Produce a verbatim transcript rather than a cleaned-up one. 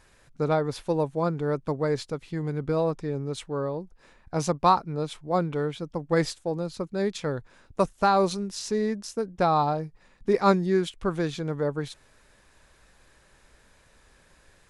that I was full of wonder at the waste of human ability in this world, as a botanist wonders at the wastefulness of nature, the thousand seeds that die, the unused provision of every